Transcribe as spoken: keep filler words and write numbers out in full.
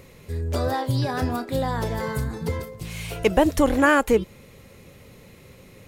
Todavía no aclara. E bentornate